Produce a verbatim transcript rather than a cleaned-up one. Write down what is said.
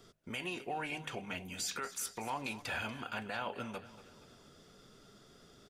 Many Oriental manuscripts belonging to him are now in the